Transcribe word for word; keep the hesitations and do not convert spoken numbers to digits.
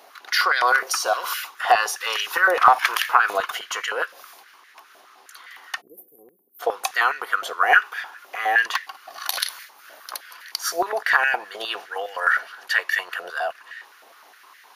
trailer itself has a very Optimus Prime-like feature to it. Folds down, becomes a ramp, and it's a little kind of mini roller type thing comes out.